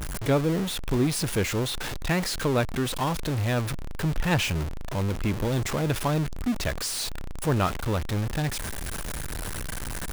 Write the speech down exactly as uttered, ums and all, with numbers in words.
Governors, police officials, tax collectors often have compassion on the people and try to find pretexts for not collecting the tax.